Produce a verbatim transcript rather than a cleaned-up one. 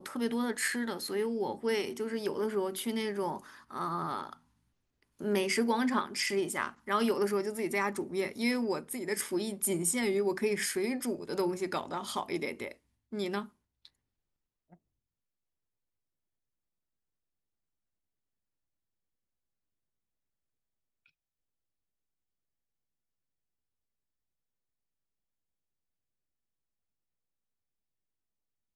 特别多的吃的，所以我会就是有的时候去那种呃美食广场吃一下，然后有的时候就自己在家煮面，因为我自己的厨艺仅限于我可以水煮的东西搞得好一点点。你呢？